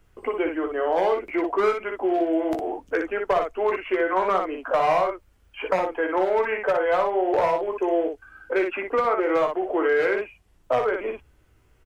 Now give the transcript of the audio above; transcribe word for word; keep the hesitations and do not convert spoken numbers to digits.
de junior, jucând cu echipa Turciei non-amical și antenorii care au, au avut o reciclare la București, a venit